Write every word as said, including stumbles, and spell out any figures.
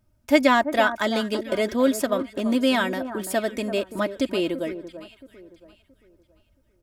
രഥജാത്ര അല്ലെങ്കിൽ രഥോത്സവം എന്നിവയാണ് ഉത്സവത്തിന്റെ മറ്റ് പേരുകൾ.